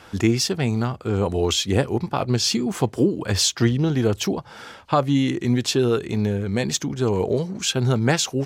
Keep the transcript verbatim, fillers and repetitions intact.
læsevaner øh, og vores ja, åbenbart massive forbrug af streamet litteratur, har vi inviteret en øh, mand i studiet over Aarhus. Han hedder Mads Rothe